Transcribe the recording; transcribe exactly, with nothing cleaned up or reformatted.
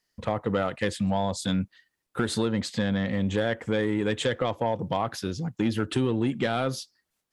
talk about Cason Wallace and Chris Livingston and Jack. They they check off all the boxes. Like, these are two elite guys